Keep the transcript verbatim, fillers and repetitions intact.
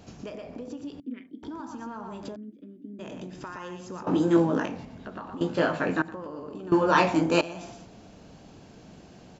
that that basically like law of Singapore of nature means anything that defies what we know like about nature. For example, you know, life and death.